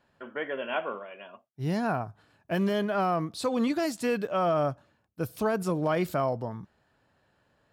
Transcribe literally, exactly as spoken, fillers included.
They're bigger than ever right now. Yeah. And then, um, so when you guys did uh, the Threads of Life album,